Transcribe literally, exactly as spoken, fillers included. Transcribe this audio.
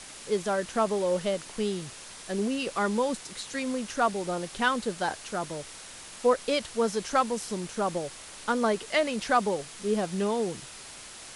is our trouble, O head queen, and we are most extremely troubled on account of that trouble, for it was a troublesome trouble, unlike any trouble we have known.